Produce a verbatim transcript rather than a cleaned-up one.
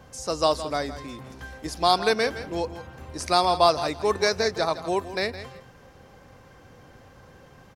सजा सुनाई थी। इस मामले में वो इस्लामाबाद हाईकोर्ट गए थे, जहां कोर्ट ने